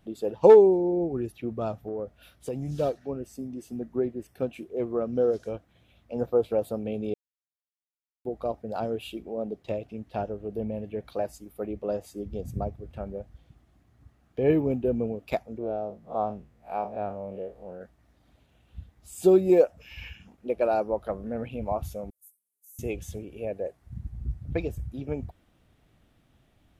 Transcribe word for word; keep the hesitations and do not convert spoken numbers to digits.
They said, ho, with his two by four, saying, you're not going to see this in the greatest country ever, America. In the first WrestleMania, Volkov and Irish Sheik won the tag team titles with their manager, Classy Freddie Blassie, against Mike Rotunda. Barry Windham and with Captain Dwell on out, out on their corner. So, yeah, Nikolai Volkov, remember him also in six, so he had that, I think it's even.